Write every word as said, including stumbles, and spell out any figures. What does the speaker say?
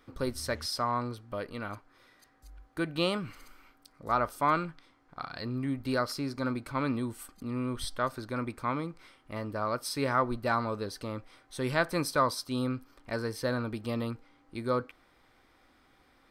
played six songs, but you know, good game, a lot of fun. Uh, and new D L C is going to be coming, new new stuff is going to be coming, and uh, let's see how we download this game. So you have to install Steam, as I said in the beginning. You go